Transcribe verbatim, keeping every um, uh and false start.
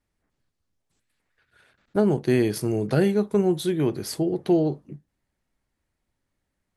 なので、その大学の授業で相当